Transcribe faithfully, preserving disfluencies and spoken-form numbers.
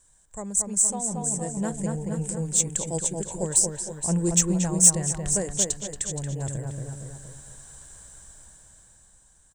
Promise me solemnly that nothing will influence you to alter the course on which we now stand pledged to one another.